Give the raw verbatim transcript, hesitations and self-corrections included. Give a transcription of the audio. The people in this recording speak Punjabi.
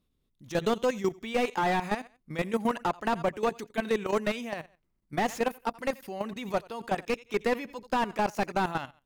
ਜਦੋਂ ਤੋਂ ਯੂ ਪੀ ਆਈ ਆਇਆ ਹੈ, ਮੈਨੂੰ ਹੁਣ ਆਪਣਾ ਬਟੂਆ ਚੁੱਕਣ ਦੀ ਲੋੜ ਨਹੀਂ ਹੈ। ਮੈਂ ਸਿਰਫ਼ ਆਪਣੇ ਫ਼ੋਨ ਦੀ ਵਰਤੋਂ ਕਰਕੇ ਕਿਤੇ ਵੀ ਭੁਗਤਾਨ ਕਰ ਸਕਦਾ ਹਾਂ।